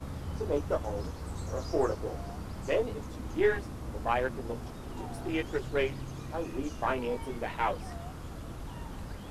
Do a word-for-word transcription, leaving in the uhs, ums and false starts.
to make the home more affordable. Then, in two years, the buyer can look to reduce the interest rate by refinancing the house.